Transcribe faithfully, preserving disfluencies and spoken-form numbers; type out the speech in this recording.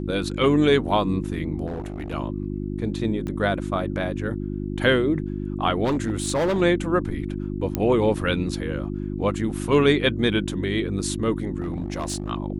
There's only one thing more to be done, continued the gratified Badger. Toad, I want you solemnly to repeat, before your friends here, what you fully admitted to me in the smoking room just now.